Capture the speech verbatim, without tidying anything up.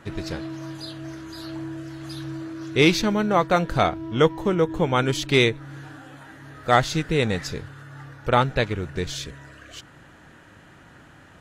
পেতে চান। এই সামান্য আকাঙ্ক্ষা লক্ষ লক্ষ মানুষকে কাশিতে এনেছে প্রাণত্যাগের উদ্দেশ্যে।